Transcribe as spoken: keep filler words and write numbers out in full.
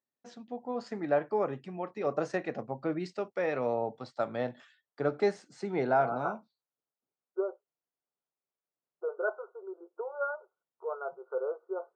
Es un poco similar como Rick y Morty, otra serie que tampoco he visto, pero, pues, también creo que es similar, Ajá. ¿no? Pues, tendrá sus similitudes con las diferencias